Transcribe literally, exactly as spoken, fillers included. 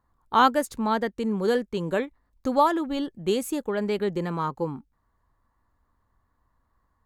August மாதத்தின் முதல் திங்கள் துவாலுவில் தேசிய குழந்தைகள் தினமாகும்.